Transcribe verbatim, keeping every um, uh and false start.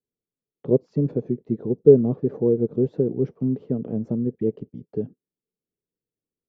Trotzdem verfügt die Gruppe nach wie vor über größere ursprüngliche und einsame Berggebiete.